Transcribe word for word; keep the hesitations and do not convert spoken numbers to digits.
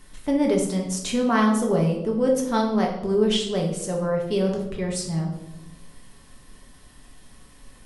In the distance, two miles away, the woods hung like bluish lace over a field of pure snow.